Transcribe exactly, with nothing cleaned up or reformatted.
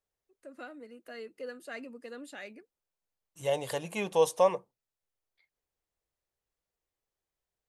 طب اعمل ايه؟ طيب كده مش عاجب وكده مش عاجب. يعني خليكي متوسطنة.